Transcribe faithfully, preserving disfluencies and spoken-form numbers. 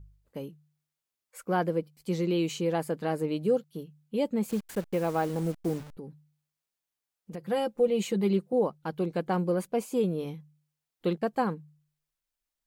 складывать в тяжелеющие раз от раза ведерки и относить к сортировальному пункту. До края поля еще далеко, а только там было спасение. Только там.